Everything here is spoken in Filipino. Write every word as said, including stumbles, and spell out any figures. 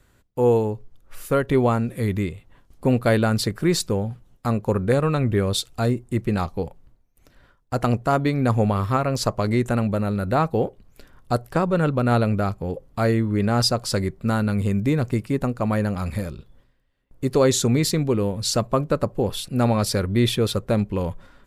o thirty-one A D, kung kailan si Kristo, ang kordero ng Diyos, ay ipinako. At ang tabing na humaharang sa pagitan ng banal na dako at kabanal-banalang dako ay winasak sa gitna ng hindi nakikitang kamay ng anghel. Ito ay sumisimbolo sa pagtatapos ng mga serbisyo sa templo